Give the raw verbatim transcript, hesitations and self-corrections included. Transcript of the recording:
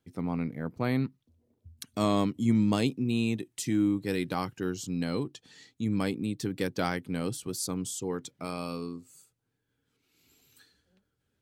them on an airplane. Um, you might need to get a doctor's note. You might need to get diagnosed with some sort of